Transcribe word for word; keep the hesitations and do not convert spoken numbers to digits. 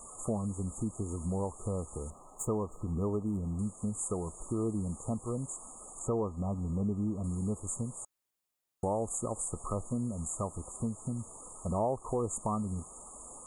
forms and features of moral character, so of humility and meekness, so of purity and temperance, so of magnanimity and munificence, all self-suppression and self-extinction, and all corresponding